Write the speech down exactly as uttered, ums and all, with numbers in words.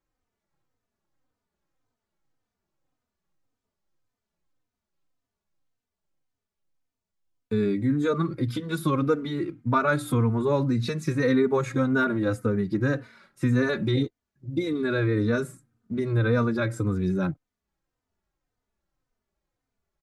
Ee, Gülce Hanım, ikinci soruda bir baraj sorumuz olduğu için sizi eli boş göndermeyeceğiz tabii ki de. Size bir bin lira vereceğiz. Bin lirayı alacaksınız bizden.